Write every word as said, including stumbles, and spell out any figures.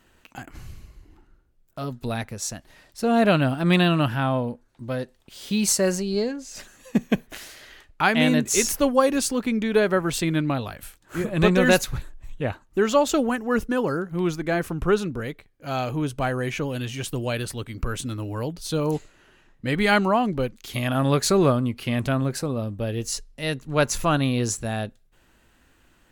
of Black Ascent. So I don't know. I mean, I don't know how, but he says he is. I mean, it's, it's the whitest looking dude I've ever seen in my life. Yeah, and but I know that's yeah. There's also Wentworth Miller, who is the guy from Prison Break, uh, who is biracial and is just the whitest looking person in the world. So maybe I'm wrong, but can't on looks alone. You can't on looks alone. But it's it. What's funny is that